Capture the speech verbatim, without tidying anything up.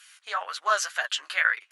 He always was a fetch and carry.